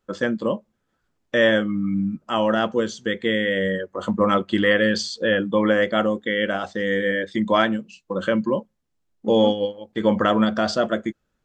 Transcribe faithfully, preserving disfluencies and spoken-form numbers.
el centro, eh, ahora pues ve que, por ejemplo, un alquiler es el doble de caro que era hace cinco años, por ejemplo, Ujú. o que comprar una casa prácticamente